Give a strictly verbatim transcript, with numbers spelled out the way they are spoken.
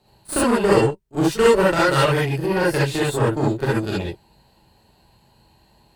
వేసవిలో ఉష్ణోగ్రత నలభై డిగ్రీల సెల్సియస్ వరకు పెరుగుతుంది.